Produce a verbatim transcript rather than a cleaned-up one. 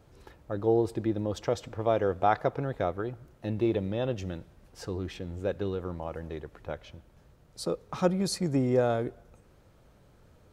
Our goal is to be the most trusted provider of backup and recovery and data management solutions that deliver modern data protection. So how do you see the uh,